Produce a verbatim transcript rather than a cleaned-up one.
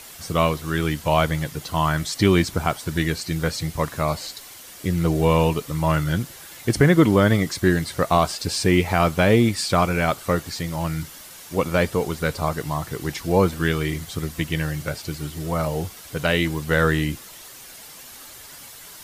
that I was really vibing at the time. Still is perhaps the biggest investing podcast in the world at the moment. It's been a good learning experience for us to see how they started out focusing on what they thought was their target market, which was really sort of beginner investors as well. But they were very